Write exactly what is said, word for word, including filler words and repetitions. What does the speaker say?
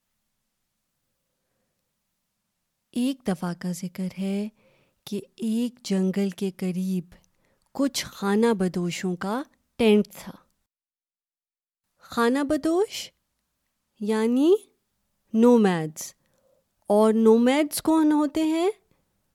एक दफ़ा का जिक्र है कि एक जंगल के करीब कुछ खाना बदोशों का टेंट था। खाना बदोश यानी नोमैड्स। और नोमैड्स कौन होते हैं?